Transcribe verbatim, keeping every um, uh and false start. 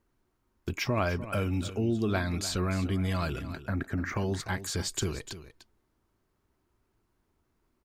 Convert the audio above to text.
The tribe owns all the land surrounding the island and controls access to it.